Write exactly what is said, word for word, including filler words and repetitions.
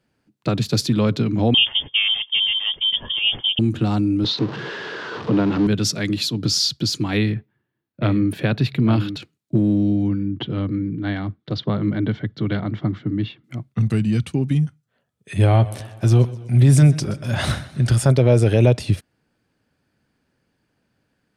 Dadurch, dass die Leute im Home umplanen müssen. Und dann haben wir das eigentlich so bis, bis Mai ähm, fertig gemacht. Und ähm, naja, das war im Endeffekt so der Anfang für mich. Ja. Und bei dir, Tobi? Ja, also wir sind äh, interessanterweise relativ